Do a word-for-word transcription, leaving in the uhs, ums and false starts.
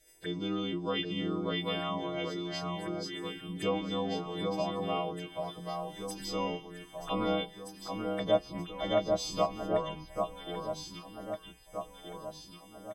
They literally right here, right now, as you're listening, don't know what we're gonna talk about. So I'm gonna, I'm gonna, I got some, I got that stuff for them. I got some, I got some stuff for them.